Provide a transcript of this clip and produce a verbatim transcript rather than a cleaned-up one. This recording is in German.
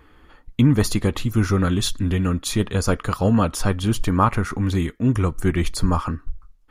Investigative Journalisten denunziert er seit geraumer Zeit systematisch, um sie unglaubwürdig zu machen.